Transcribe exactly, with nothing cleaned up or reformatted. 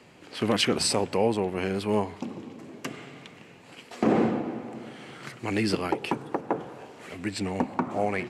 So we've actually got the cell doors over here as well. Man, these are like original ornate